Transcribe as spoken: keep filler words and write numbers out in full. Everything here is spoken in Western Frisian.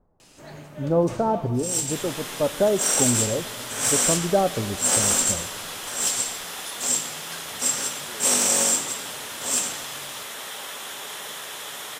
No saterdei wurdt op it partijkongres de kandidatenlist vaststeld.